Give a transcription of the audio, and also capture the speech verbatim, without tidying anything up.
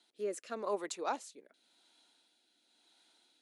He has come over to us, you know.